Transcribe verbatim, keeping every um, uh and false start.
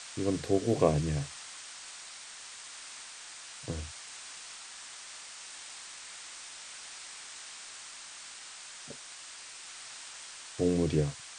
이건 도구가 아니야. 어. 동물이야.